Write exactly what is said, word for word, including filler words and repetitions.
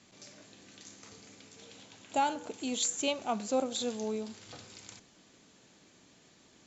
танк иж семь обзор вживую